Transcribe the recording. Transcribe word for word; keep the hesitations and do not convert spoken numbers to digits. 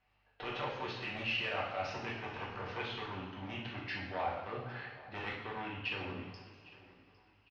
Toți au fost trimiși ieri acasă de către profesorul Dumitru Ciuboarcă, directorul liceului.